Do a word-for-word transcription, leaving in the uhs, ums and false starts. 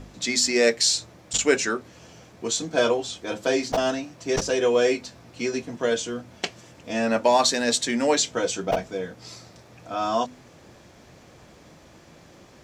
G C X switcher with some pedals. Got a Phase ninety, T S eight oh eight, Keeley compressor, and a Boss N S two noise suppressor back there. Uh,